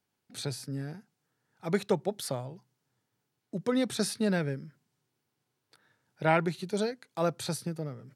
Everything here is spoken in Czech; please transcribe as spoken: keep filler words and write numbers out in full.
přesně, abych to popsal, úplně přesně nevím. Rád bych ti to řekl, ale přesně to nevím.